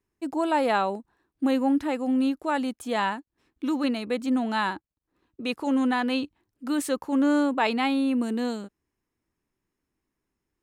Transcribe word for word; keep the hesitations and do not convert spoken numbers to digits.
बे गलायाव मैगं थाइगंनि क्वालिटिया लुबैनाय बायदि नङा, बेखौ नुनानै गोसोखौनो बायनाय मोनो।